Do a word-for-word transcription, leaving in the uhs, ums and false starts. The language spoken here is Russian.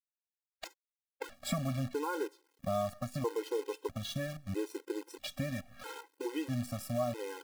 Все, будем финалить. А, спасибо большое, то, что пришли. десять тридцать четыре. Увидимся с вами